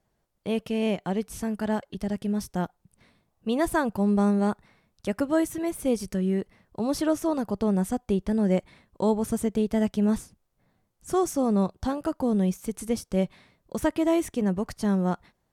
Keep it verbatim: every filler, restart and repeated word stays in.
エーケーエー アルチさんからいただきました。皆さんこんばんは。逆ボイスメッセージという面白そうなことをなさっていたので応募させていただきます。曹操の短歌講の一節でして、お酒大好きな僕ちゃんは